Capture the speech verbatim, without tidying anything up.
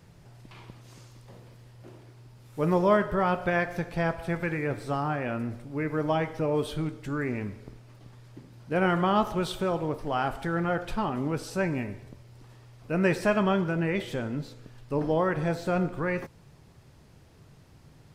When the Lord brought back the captivity of Zion, we were like those who dream. Then our mouth was filled with laughter and our tongue with singing. Then they said among the nations, the Lord has done great things.